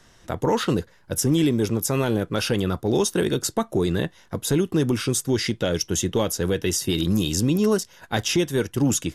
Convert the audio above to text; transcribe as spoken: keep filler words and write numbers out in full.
Опрошенных оценили межнациональные отношения на полуострове как спокойное, абсолютное большинство считают, что ситуация в этой сфере не изменилась, а четверть русских